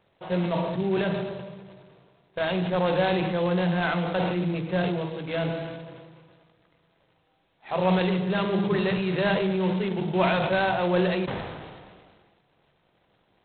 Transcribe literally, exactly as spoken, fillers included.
مقتولة فأنكر ذلك ونهى عن قتل النساء والصبيان. حرم الإسلام كل إيذاء يصيب الضعفاء والأيتام